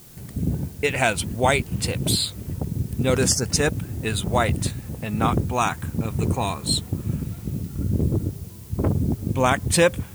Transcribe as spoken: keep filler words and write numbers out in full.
It has white tips. Notice the tip is white and not black of the claws. Black tip